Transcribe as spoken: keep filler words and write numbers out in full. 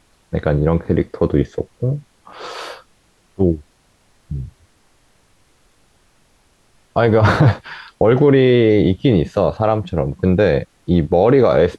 약간 이런 캐릭터도 있었고, 또, 음. 아, 그러니까 얼굴이 있긴 있어, 사람처럼. 근데 이 머리가